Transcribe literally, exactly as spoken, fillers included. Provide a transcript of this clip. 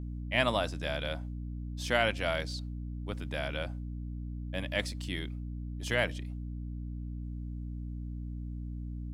analyze the data, strategize with the data, and execute your strategy.